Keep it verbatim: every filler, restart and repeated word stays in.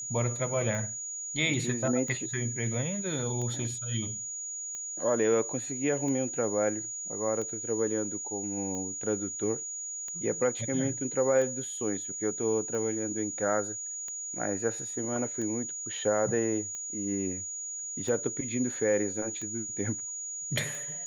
Bora trabalhar. E aí, você tá naquele Infelizmente, seu emprego ainda ou você saiu? olha, eu consegui arrumar um trabalho. Agora estou trabalhando como tradutor e é É. praticamente um trabalho dos sonhos, porque eu estou trabalhando em casa, mas essa semana foi muito puxada e, e, e já estou pedindo férias antes do tempo.